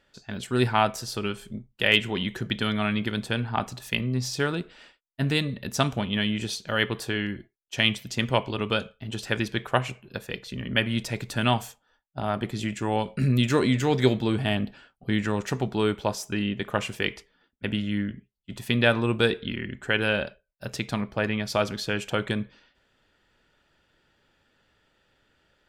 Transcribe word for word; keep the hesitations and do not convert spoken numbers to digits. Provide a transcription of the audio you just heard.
and it's really hard to sort of gauge what you could be doing on any given turn, hard to defend necessarily. And then at some point, you know, you just are able to change the tempo up a little bit and just have these big crush effects. You know, maybe you take a turn off uh, because you draw you draw you draw the all blue hand, or you draw a triple blue plus the the crush effect. Maybe you you defend out a little bit, you create a, a tectonic plating, a seismic surge token.